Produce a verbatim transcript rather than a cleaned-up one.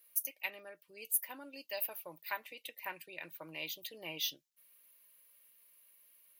Domestic animal breeds commonly differ from country to country and from nation to nation.